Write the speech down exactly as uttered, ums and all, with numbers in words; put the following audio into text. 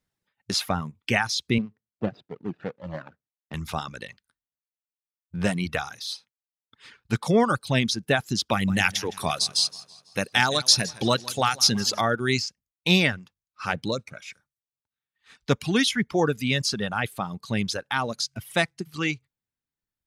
is found gasping desperately for air and vomiting. Then he dies. The coroner claims that death is by natural causes, that Alex had blood clots in his arteries and high blood pressure. The police report of the incident I found claims that Alex effectively